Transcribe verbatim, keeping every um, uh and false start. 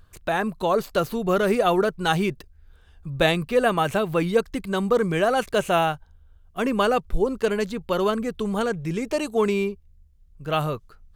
Spam calls तसूभरही आवडत नाहीत. बँकेला माझा वैयक्तिक नंबर मिळालाच कसा आणि मला फोन करण्याची परवानगी तुम्हाला दिली तरी कोणी? ग्राहक